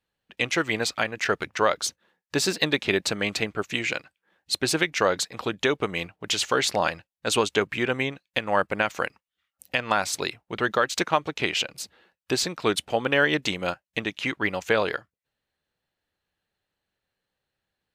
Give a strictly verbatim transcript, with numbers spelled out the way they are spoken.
intravenous inotropic drugs. This is indicated to maintain perfusion. Specific drugs include dopamine, which is first line, as well as dobutamine and norepinephrine. And lastly, with regards to complications, this includes pulmonary edema and acute renal failure.